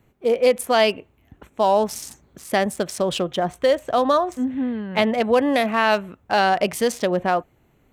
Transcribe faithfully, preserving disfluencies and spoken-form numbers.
it, it's like false sense of social justice almost. Mm-hmm. And it wouldn't have uh, existed without